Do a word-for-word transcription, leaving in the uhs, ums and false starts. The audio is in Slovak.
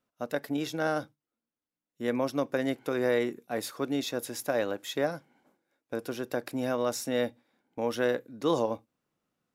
A tá knižná je možno pre niektorých aj, aj schodnejšia cesta, aj lepšia, pretože tá kniha vlastne môže dlho